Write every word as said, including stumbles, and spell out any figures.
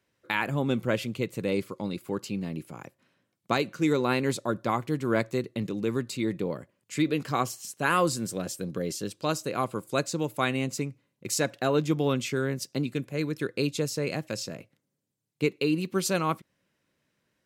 At-home impression kit today for only fourteen ninety-five. Bite Clear aligners are doctor-directed and delivered to your door. Treatment costs thousands less than braces, plus they offer flexible financing, accept eligible insurance, and you can pay with your H S A F S A. Get eighty percent off.